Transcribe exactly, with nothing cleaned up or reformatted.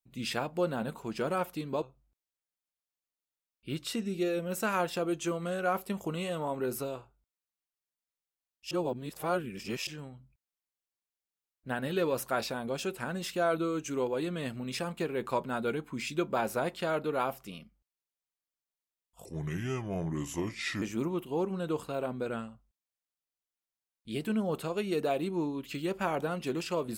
دیشب با ننه کجا رفتین باب؟ هیچی دیگه، مثل هر شب جمعه رفتیم خونه امام رضا. شو میت فریجشون. ننه لباس قشنگاشو تنش کرد و جورابای مهمونیش هم که رکاب نداره پوشید و بزک کرد و رفتیم. خونه امام رضا چه جور بود قربون دخترم برم؟ یه دونه اتاق یه دری بود که یه پردم جلوش آویزون